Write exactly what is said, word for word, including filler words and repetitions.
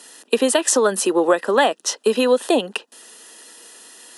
if His Excellency will recollect, if he will think,